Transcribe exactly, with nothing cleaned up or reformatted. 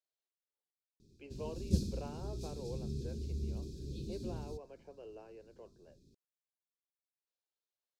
Bydd fory yn braf ar ôl amser cinio, heb law am y camylau yn y dodlen.